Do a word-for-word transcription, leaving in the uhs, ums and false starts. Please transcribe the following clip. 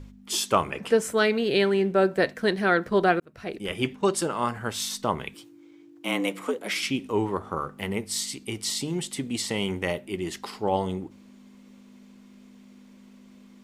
stomach. The slimy alien bug that Clint Howard pulled out of the pipe. Yeah, he puts it on her stomach, and they put a sheet over her, and it's it seems to be saying that it is crawling.